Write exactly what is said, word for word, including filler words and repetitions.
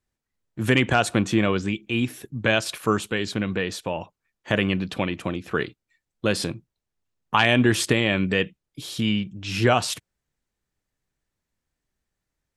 Vinny Pasquantino is the eighth best first baseman in baseball heading into twenty twenty-three. Listen, I understand that he just